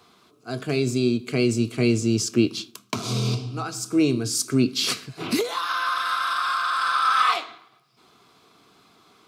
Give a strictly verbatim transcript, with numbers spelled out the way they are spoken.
A crazy, crazy, crazy screech. Not a scream, a screech.